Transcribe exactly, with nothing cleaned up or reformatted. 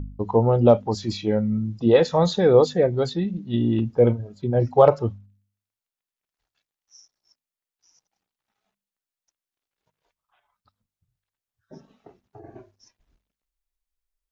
Quedó como en la posición diez, once, doce, algo así, y terminó al final cuarto.